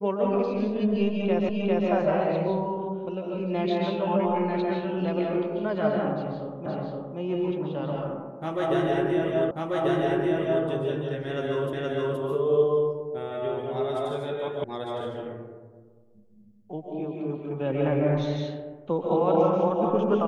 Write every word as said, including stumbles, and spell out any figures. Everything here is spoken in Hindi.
बोल रहा हूँ कि स्विमिंग गेम कैसा कैसा है, इसको मतलब कि नेशनल और इंटरनेशनल लेवल पे कितना जाना चाहिए, मैं मैं ये पूछना चाह रहा हूँ। हाँ भाई जाना चाहिए यार, बहुत हाँ भाई जाना चाहिए यार, बहुत जगह जाते हैं। मेरा दोस्त मेरा दोस्त तो अ, जो महाराष्ट्र में रहता है, महाराष्ट्र में। Okay okay okay, very nice. तो और और भी कुछ